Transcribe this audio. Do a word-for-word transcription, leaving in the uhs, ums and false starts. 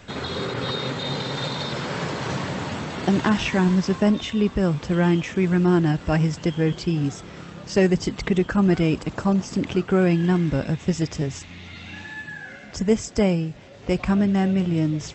An ashram was eventually built around Sri Ramana by his devotees, so that it could accommodate a constantly growing number of visitors. To this day, they come in their millions